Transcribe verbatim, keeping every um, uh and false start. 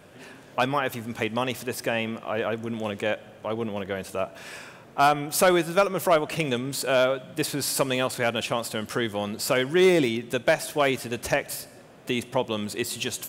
I might have even paid money for this game. I, I wouldn't want to get. I wouldn't want to go into that. Um, so with the development for Rival Kingdoms, uh, this was something else we had a chance to improve on. So really, the best way to detect these problems is to just